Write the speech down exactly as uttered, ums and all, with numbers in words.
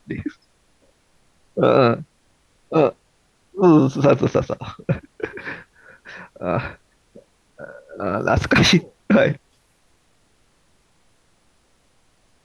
です。うん。うん。うん、そうそうそうそう。ああ、懐かしい。はい。